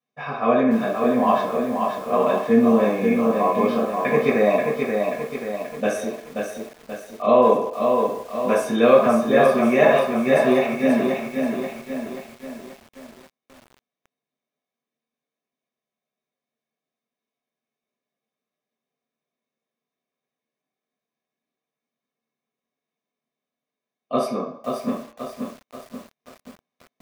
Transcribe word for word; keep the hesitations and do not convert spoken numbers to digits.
حوالي من ألفين وعشرة او ألفين وأربعتاشر حاجه كده يعني حاجه كده يعني حاجه كده يعني بس بس بس اه اه بس اللي هو كان فيها سياح سياح سياح سياح اصلا اصلا اصلا